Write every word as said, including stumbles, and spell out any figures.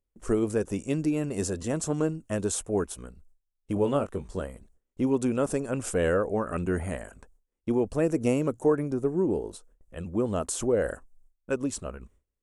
Prove that the Indian is a gentleman and a sportsman. He will not complain. He will do nothing unfair or underhand. He will play the game according to the rules and will not swear, at least not in